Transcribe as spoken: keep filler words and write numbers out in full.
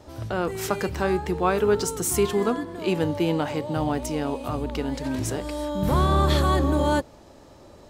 uh, whakatau te wairua just to settle them. Even then I had no idea I would get into music.